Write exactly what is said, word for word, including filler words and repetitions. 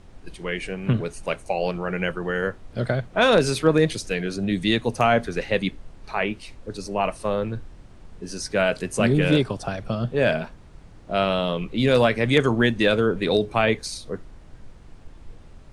situation hmm. with like Fallen running everywhere. Okay. I don't know, it's just really interesting. There's a new vehicle type. There's a heavy pike, which is a lot of fun. It's just got it's like new a vehicle type, huh? Yeah. Um, you know, like have you ever rid the other the old pikes or